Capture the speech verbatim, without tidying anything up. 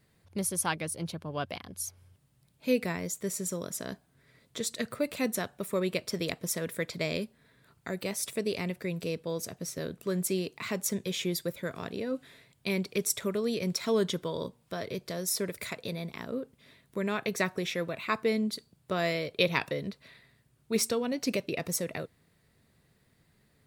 Mississaugas and Chippewa bands. Hey guys, this is Alyssa. Just a quick heads up before we get to the episode for today. Our guest for the Anne of Green Gables episode, Lindsay, had some issues with her audio, and it's totally intelligible, but it does sort of cut in and out. We're not exactly sure what happened, but it happened. We still wanted to get the episode out.